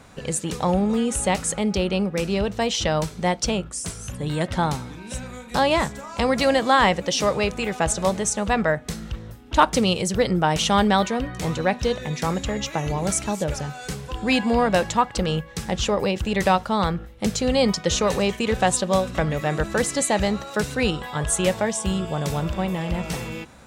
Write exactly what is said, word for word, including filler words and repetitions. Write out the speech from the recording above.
is the only sex and dating radio advice show that takes the calls. Oh yeah, and we're doing it live at the Shortwave Theater Festival this November. Talk to Me is written by Sean Meldrum and directed and dramaturged by Wallace Caldoza. Read more about Talk to Me at shortwave theater dot com and tune in to the Shortwave Theater Festival from November first to seventh for free on C F R C one oh one point nine F M.